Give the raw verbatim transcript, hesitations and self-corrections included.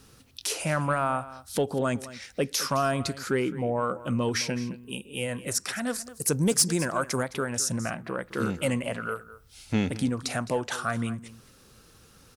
camera, focal length, like trying to create more emotion in, it's kind of, it's a mix between an art director and a cinematic director mm. and an editor. Mm. Like, you know, tempo, timing.